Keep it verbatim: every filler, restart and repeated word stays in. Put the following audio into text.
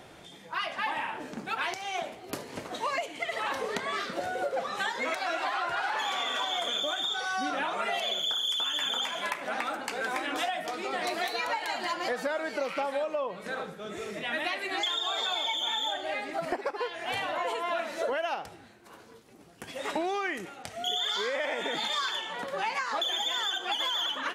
Ai, ai! Não. Aí! Oi! Ese árbitro está bolo. Ese árbitro está bolo. Fuera. Uy. Bien. Fuera.